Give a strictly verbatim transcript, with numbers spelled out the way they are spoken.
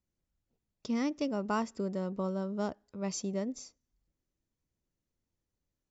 can I take a bus to the Boulevard Residence